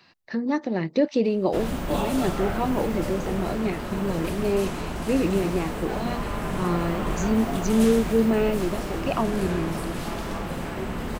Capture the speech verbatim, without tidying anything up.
Thứ nhất là trước khi đi ngủ, nếu mà tôi khó ngủ thì tôi sẽ mở nhạc không lời để nghe. Ví dụ như là nhạc của ờ, Jim, Jimmy Rima gì đó, của cái ông gì mà